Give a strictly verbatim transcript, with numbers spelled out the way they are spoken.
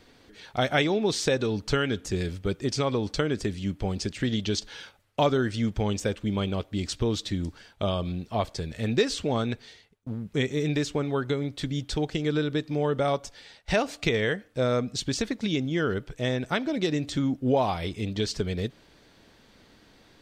I, I almost said alternative, but it's not alternative viewpoints. It's really just other viewpoints that we might not be exposed to um, often. And this one, in this one, we're going to be talking a little bit more about healthcare, um, specifically in Europe. And I'm going to get into why in just a minute.